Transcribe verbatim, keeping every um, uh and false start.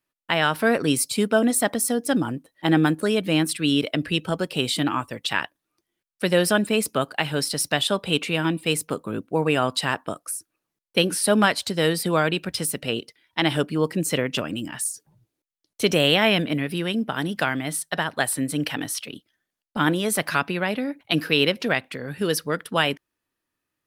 I offer at least two bonus episodes a month and a monthly advanced read and pre-publication author chat. For those on Facebook, I host a special Patreon Facebook group where we all chat books. Thanks so much to those who already participate, and I hope you will consider joining us. Today, I am interviewing Bonnie Garmis about lessons in chemistry. Bonnie is a copywriter and creative director who has worked widely